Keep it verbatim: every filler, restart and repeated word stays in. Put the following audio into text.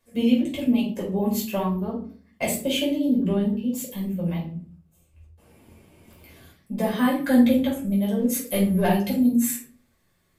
believed to make the bone stronger, especially in growing kids and women. The high content of minerals and vitamins